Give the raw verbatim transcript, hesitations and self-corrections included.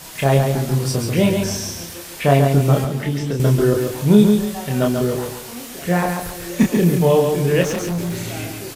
trying to do some drinks, trying to not increase the number of meat and number of crap involved in the recipe.